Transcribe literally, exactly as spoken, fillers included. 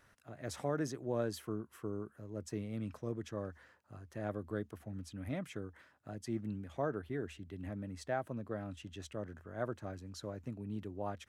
Uh, as hard as it was for, for uh, let's say, Amy Klobuchar uh, to have a great performance in New Hampshire, uh, it's even harder here. She didn't have many staff on the ground. She just started her advertising. So I think we need to watch